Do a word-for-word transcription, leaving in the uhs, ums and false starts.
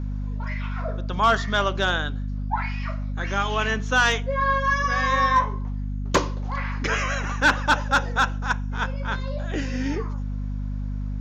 with the marshmallow gun. I got one in sight. Right here.